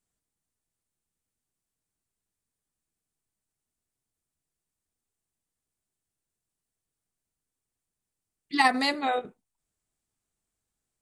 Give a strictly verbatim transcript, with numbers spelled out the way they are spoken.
La même, euh,